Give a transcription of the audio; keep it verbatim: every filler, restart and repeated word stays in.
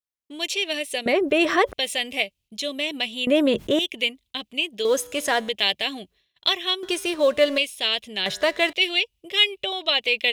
मुझे वह समय बेहद पसंद है जो मैं महीने में एक दिन अपने दोस्त के साथ बिताता हूँ और हम किसी होटल में साथ नाश्ता करते हुए घंटों बातें करते हैं।